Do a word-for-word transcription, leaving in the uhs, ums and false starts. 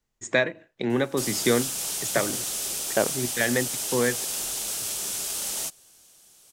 estar en una posición estable. Claro. Literalmente poder